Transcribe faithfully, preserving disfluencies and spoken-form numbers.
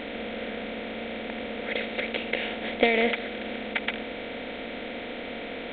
Where'd it freaking go? There it is.